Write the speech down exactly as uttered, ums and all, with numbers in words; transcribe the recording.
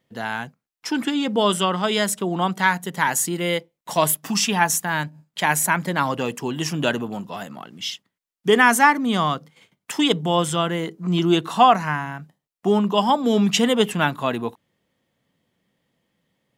دن، چون توی یه بازارهایی هست که اونام تحت تأثیر کاست‌پوشی هستن که از سمت نهادهای تولیدشون داره به بنگاه اعمال میشه. به نظر میاد توی بازار نیروی کار هم بنگاه ها ممکنه بتونن کاری بکنن.